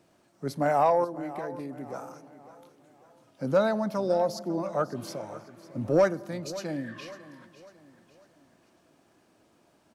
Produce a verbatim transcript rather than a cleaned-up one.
It was my hour a week I gave to God. And then I went to law school in Arkansas, and boy, did things change.